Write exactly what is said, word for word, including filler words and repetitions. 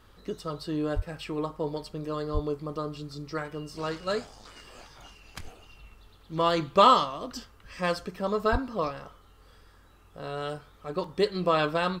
Good time to uh, catch you all up on what's been going on with my Dungeons and Dragons lately. My bard has become a vampire. Uh, I got bitten by a vampire.